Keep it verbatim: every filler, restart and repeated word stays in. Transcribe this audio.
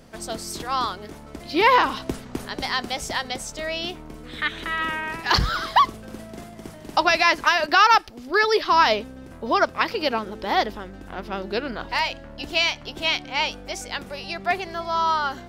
We're so strong. Yeah. A, a, mis a mystery. Okay, guys, I got up really high. Hold up, I could get on the bed if I'm if I'm good enough. Hey, you can't, you can't. Hey, this I'm you're breaking the law.